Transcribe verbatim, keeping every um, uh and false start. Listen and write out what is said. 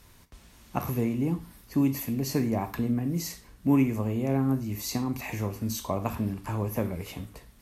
Aqbayli tuwi-d fell-as ad yeɛqel iman-is, ma ur yebɣi ara ad yefsi am teḥjurt n sskeṛ daxel n lqahwa taberkant.